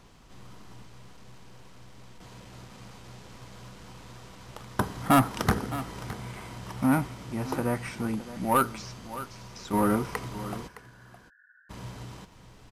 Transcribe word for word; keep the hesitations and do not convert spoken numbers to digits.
Huh. Huh. Well, I guess it actually works. Sort of.